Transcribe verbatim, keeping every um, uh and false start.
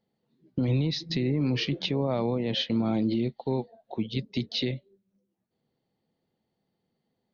Minisitiri Mushikiwabo yashimangiye ko ku giti cye